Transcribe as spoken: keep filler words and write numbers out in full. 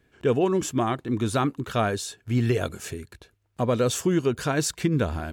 Der Wohnungsmarkt im gesamten Kreis wie leergefegt. Aber das frühere Kreiskinderheim